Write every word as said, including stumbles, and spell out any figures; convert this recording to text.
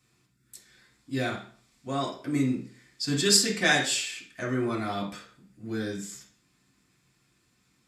Yeah. Well, I mean, so just to catch everyone up with